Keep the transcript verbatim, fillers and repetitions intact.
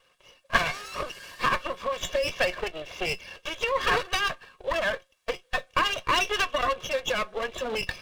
Uh, half of whose face I couldn't see. Did you have that where I, I, I did a volunteer job once a week